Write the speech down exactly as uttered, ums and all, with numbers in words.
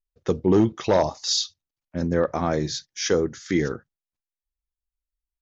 the blue cloths, and their eyes showed fear.